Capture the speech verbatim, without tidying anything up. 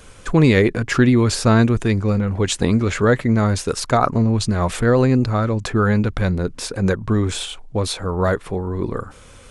twenty-eight. A treaty was signed with England in which the English recognized that Scotland was now fairly entitled to her independence and that Bruce was her rightful ruler.